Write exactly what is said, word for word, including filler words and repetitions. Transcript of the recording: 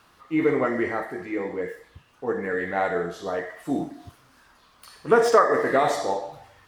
even when we have to deal with ordinary matters like food. But let's start with the gospel.